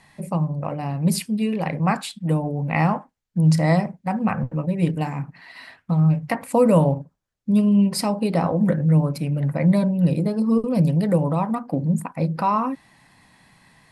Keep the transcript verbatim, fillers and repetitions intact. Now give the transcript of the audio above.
cái phần gọi là mix với lại match đồ quần áo, mình sẽ đánh mạnh vào cái việc là ờ, cách phối đồ. Nhưng sau khi đã ổn định rồi thì mình phải nên nghĩ tới cái hướng là những cái đồ đó nó cũng phải có